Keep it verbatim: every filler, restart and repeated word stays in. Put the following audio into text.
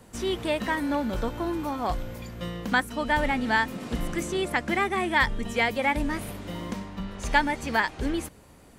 しい景観の能登金剛。増穂ヶ浦には美しい桜貝が打ち上げられます。鹿町は海